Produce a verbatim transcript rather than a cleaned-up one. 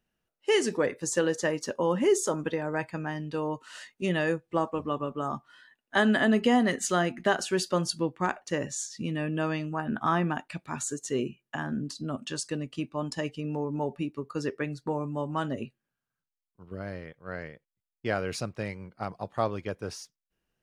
here's a great facilitator, or here's somebody I recommend, or, you know, blah, blah, blah, blah, blah. And and again, it's like, that's responsible practice, you know, knowing when I'm at capacity and not just going to keep on taking more and more people because it brings more and more money. Right, right. Yeah, there's something, um, I'll probably get this